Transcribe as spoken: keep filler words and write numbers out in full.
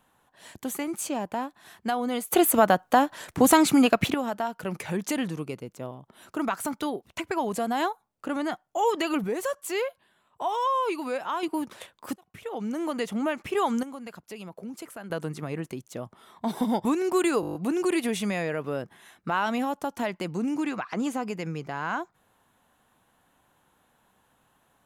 또 센치하다, 나 오늘 스트레스 받았다, 보상 심리가 필요하다, 그럼 결제를 누르게 되죠. 그럼 막상 또 택배가 오잖아요? 그러면은 어 내가 이걸 왜 샀지? 어 이거 왜, 아 이거 그닥 필요 없는 건데, 정말 필요 없는 건데 갑자기 막 공책 산다든지 막 이럴 때 있죠. 어, 문구류 문구류 조심해요 여러분. 마음이 헛헛할 때 문구류 많이 사게 됩니다.